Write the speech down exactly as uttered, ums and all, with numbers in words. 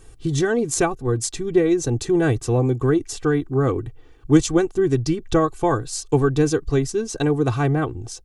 He journeyed southwards two days and two nights along the great straight road, which went through the deep dark forests, over desert places, and over the high mountains.